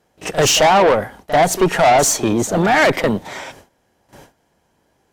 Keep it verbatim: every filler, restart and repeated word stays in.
a shower. That's because he's American.